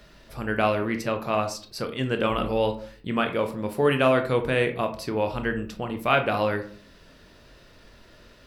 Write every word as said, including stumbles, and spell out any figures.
one hundred dollars retail cost. So in the donut hole, you might go from a forty dollars copay up to a one hundred twenty-five dollars